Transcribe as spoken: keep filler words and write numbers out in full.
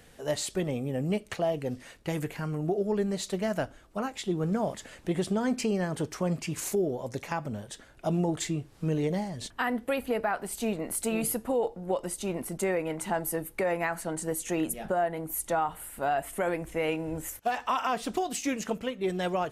They're spinning, you know, Nick Clegg and David Cameron were all in this together. Well, actually we're not, because nineteen out of twenty-four of the cabinet are multi-millionaires. And briefly about the students, do you support what the students are doing in terms of going out onto the streets, yeah. burning stuff, uh, throwing things? I, I support the students completely in their right